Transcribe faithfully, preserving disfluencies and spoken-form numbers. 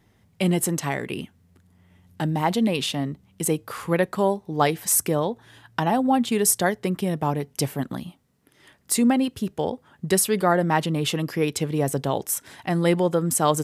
in its entirety. Imagination is a critical life skill, and I want you to start thinking about it differently. Too many people disregard imagination and creativity as adults and label themselves